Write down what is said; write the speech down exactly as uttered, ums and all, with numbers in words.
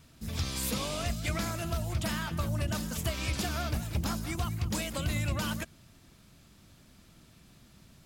So if you're on a low tide, phoning up the station, I'll pump you up with a little rock.